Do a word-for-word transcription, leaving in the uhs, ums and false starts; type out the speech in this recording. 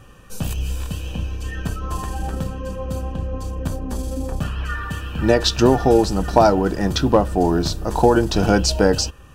Next, drill holes in the plywood and two by fours according to H U D specs